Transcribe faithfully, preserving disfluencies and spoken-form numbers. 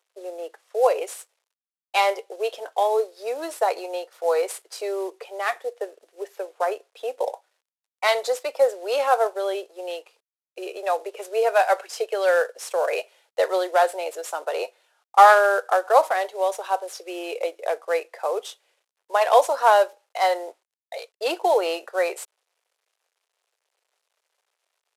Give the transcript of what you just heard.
unique voice, and we can all use that unique voice to connect with the with the right people. And just because we have a really unique, you know, because we have a, a particular story that really resonates with somebody, our our girlfriend, who also happens to be a, a great coach, might also have an equally great